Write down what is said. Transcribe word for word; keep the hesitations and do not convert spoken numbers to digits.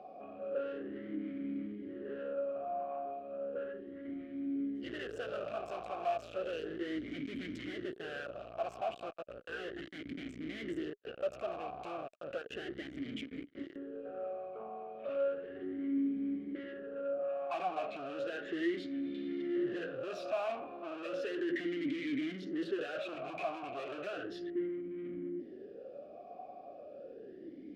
Even if someone comes onto a lost footage with a different type of uh, lost footage, uh, antagonizing magazine, what's going to do about track death and injury? I don't like to use that phrase. This time, when they say they're coming to get your guns, this would actually be coming to get your guns.